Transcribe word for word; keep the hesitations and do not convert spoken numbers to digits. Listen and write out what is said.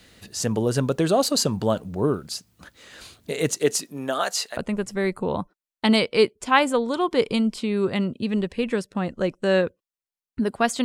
symbolism, but there's also some blunt words. It's it's not... I think that's very cool. And it, it ties a little bit into, and even to Pedro's point, like the the question